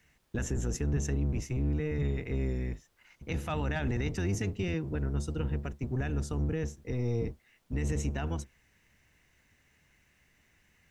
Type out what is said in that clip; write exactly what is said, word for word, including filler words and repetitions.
La sensación de ser invisible es, es favorable. De hecho, dicen que, bueno, nosotros en particular, los hombres, eh, necesitamos